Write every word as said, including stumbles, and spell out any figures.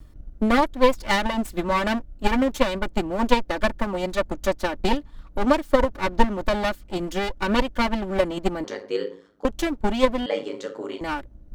North west airlines விமானம் இருநூற்றி ஐம்பத்தி மூன்றை தகர்க்க முயன்ற குற்றச்சாட்டில் உமர் ஃபரூக் அப்துல் முதல்லப் இன்று அமெரிக்காவில் உள்ள நீதிமன்றத்தில் குற்றம் புரியவில்லை என்று கூறினார்.